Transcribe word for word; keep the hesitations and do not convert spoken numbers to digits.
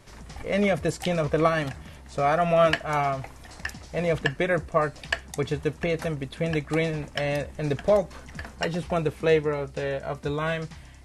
any of the skin of the lime. So I don't want um, any of the bitter part, which is the pit in between the green and, and the pulp. I just want the flavor of the of the lime.